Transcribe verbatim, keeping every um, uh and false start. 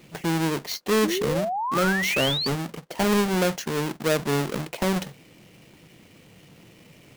including extortion, loan sharking, Italian lottery, robbery and counterfeit.